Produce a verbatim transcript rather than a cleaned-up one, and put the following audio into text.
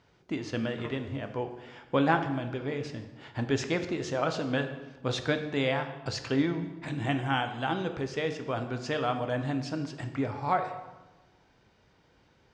Det sig med i den her bog. Hvor langt kan man bevæge sig? Han beskæftiger sig også med, hvor skønt det er at skrive. Han, han har lange passager, hvor han fortæller om, hvordan han, sådan, han bliver høj.